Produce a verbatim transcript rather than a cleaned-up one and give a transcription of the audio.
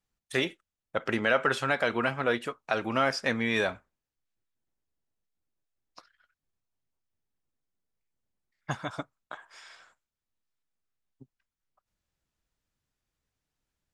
Sí, la primera persona que alguna vez me lo ha dicho alguna vez en mi vida.